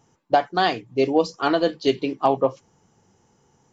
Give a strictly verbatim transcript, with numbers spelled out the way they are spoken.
That night there was another jetting out of